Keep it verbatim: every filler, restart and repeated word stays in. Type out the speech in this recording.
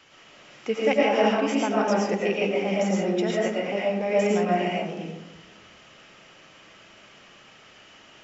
The fact that hungry stomachs with the egg and ham sandwiches that I had worries my family.